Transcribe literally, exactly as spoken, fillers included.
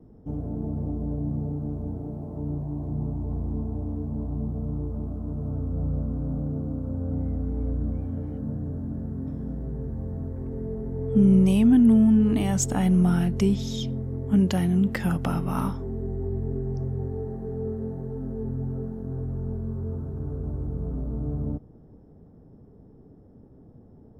Nehme nun erst einmal dich und deinen Körper wahr.